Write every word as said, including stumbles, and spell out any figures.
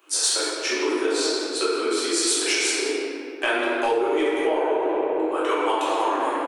Suspect Julius, said Lucy suspiciously. And although we've quarreled, I don't want to harm him.